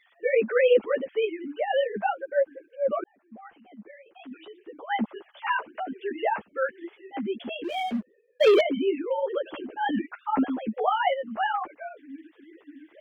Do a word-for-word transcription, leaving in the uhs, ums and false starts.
Very grave were the satyrs gathered about the birth of Urbonax, mourning and very anxious. The glances cast on Sir Jasper as he came in, late as usual, looking uncommonly blithe as well.